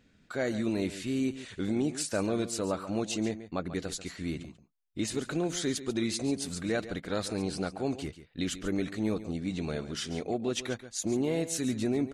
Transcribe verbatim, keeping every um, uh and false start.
Кай юной феи вмиг становится лохмотьями макбетовских ведьм. И сверкнувший из-под ресниц взгляд прекрасной незнакомки, лишь промелькнет невидимое в вышине облачко, сменяется ледяным